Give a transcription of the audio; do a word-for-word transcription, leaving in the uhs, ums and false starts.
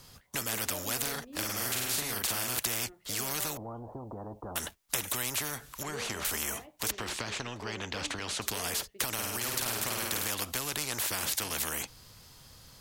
No matter the weather, emergency, or time of day, you're the one who'll get it done. At Grainger, we're here for you. With professional-grade industrial supplies, count on real-time product availability and fast delivery.